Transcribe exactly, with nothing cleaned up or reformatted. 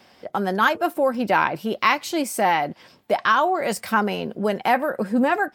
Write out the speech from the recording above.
On the night before he died, he actually said, the hour is coming whenever, whomever